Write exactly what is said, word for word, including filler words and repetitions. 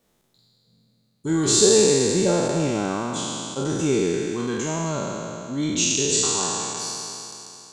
We were sitting in the V I P lounge of the theater when the drama reached its climax.